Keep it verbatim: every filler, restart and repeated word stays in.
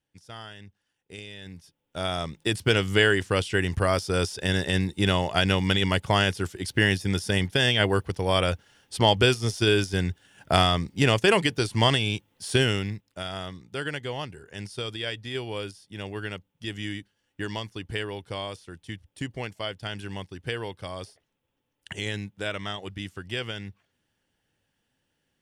sign, and um, it's been a very frustrating process. And, and, you know, I know many of my clients are experiencing the same thing. I work with a lot of small businesses, and, um, you know, if they don't get this money soon, um, they're going to go under. And so the idea was, you know, we're going to give you your monthly payroll costs, or two, two point five times your monthly payroll costs, and that amount would be forgiven